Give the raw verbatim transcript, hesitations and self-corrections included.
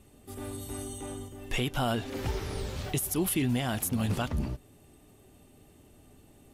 PayPal ist so viel mehr als nur ein Button.